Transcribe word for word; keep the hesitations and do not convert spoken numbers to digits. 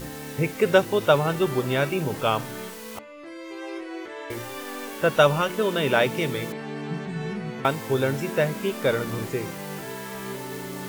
हिकु दफ़ो तव्हांजो बुनियादी मुक़ाम त तव्हांखे उन इलाइक़े में दुकान खोलण जी तहक़ीक़ करणु घुरिजे।